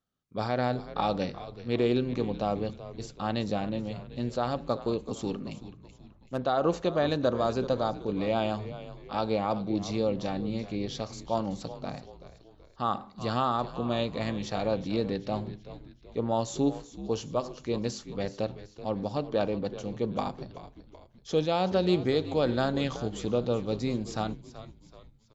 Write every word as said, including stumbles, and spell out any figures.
बहरहाल आ गए। मेरे इल्म के मुताबिक इस आने जाने में इन साहब का कोई कसूर नहीं। मैं तारुफ के पहले दरवाजे तक आपको ले आया हूँ। आगे आप बूझिए और जानिए कि ये शख्स कौन हो सकता है। हाँ, यहाँ आपको मैं एक अहम इशारा दिए देता हूँ कि मौसूफ खुशबख्त के निस्फ बेहतर और बहुत प्यारे बच्चों के बाप हैं। शुजाअत अली बेग को अल्लाह ने खूबसूरत और वजी इंसान